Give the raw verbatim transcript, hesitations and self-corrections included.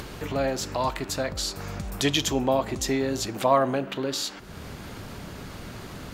players, architects, digital marketeers, environmentalists.